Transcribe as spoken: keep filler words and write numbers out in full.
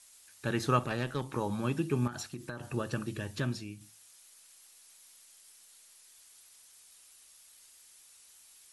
Dari Surabaya ke Bromo itu cuma sekitar dua jam tiga jam sih.